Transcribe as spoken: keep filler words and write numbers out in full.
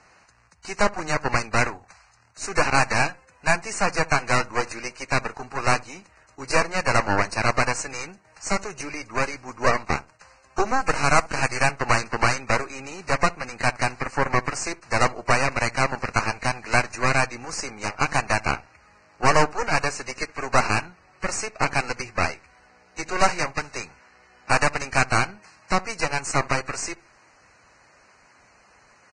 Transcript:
Kita punya pemain baru. Sudah ada, nanti saja tanggal dua Juli kita berkumpul lagi, ujarnya dalam wawancara pada Senin, satu Juli dua ribu dua puluh empat. Umu berharap kehadiran pemain-pemain baru ini dapat meningkatkan performa Persib dalam upaya mereka mempertahankan gelar juara di musim yang akan datang. Walaupun ada sedikit perubahan, Persib akan lebih baik. Itulah yang penting. Ada peningkatan, tapi jangan sampai Persib